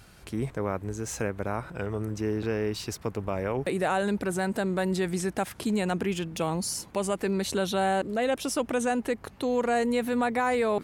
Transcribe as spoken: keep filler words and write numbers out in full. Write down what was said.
Te ładne ze srebra. Mam nadzieję, że się spodobają. Idealnym prezentem będzie wizyta w kinie na Bridget Jones. Poza tym myślę, że najlepsze są prezenty, które nie wymagają